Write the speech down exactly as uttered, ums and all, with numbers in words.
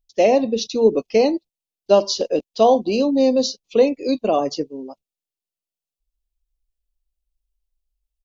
stedebestjoer bekend dat se it tal dielnimmers flink útwreidzje wolle.